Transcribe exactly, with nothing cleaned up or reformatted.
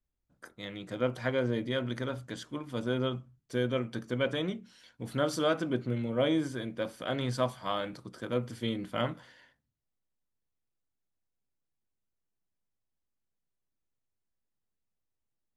يعني كتبت حاجة زي دي قبل كده في كشكول، فتقدر تقدر تكتبها تاني، وفي نفس الوقت بتميمورايز انت في انهي صفحة، انت كنت كتبت فين، فاهم؟